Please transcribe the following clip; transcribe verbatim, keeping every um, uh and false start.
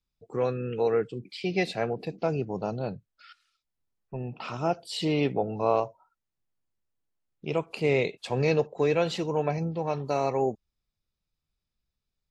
그런 거를 좀 튀게 잘못했다기보다는 좀 다 같이 뭔가 이렇게 정해놓고 이런 식으로만 행동한다로